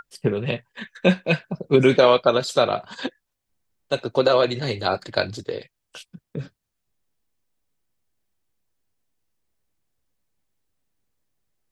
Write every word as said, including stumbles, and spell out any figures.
けどね。売る側からしたら、なんかこだわりないなって感じで。